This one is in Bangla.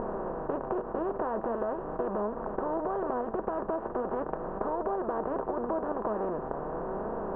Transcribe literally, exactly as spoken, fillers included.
একটি ই-কার্যালয় এবং থ্রোবল মাল্টিপারপাস প্রজেক্ট থ্রোবল বাঁধের উদ্বোধন করেন।